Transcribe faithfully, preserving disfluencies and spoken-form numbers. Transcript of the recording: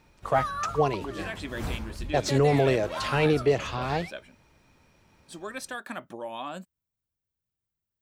Crack twenty. Which is actually very dangerous to do. That's normally a tiny bit high. So we're going to start kind of broad.